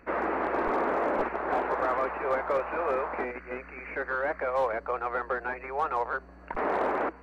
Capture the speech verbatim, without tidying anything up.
Alpha Bravo two Echo Zulu, okay, Yankee Sugar Echo, Echo November ninety-one, over.